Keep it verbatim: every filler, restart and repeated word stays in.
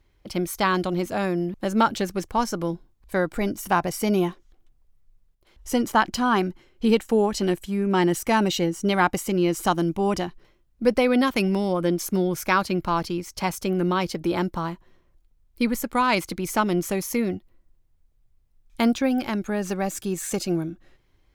let him stand on his own as much as was possible for a prince of Abyssinia. Since that time, he had fought in a few minor skirmishes near Abyssinia's southern border, but they were nothing more than small scouting parties testing the might of the empire. He was surprised to be summoned so soon. Entering Emperor Zareski's sitting room,